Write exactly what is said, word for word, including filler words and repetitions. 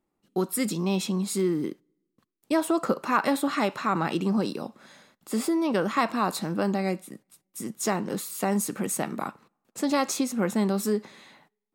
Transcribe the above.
我自己内心是要说可怕，要说害怕嘛，一定会有，只是那个害怕的成分大概只只占了 百分之三十 吧，剩下 百分之七十 都是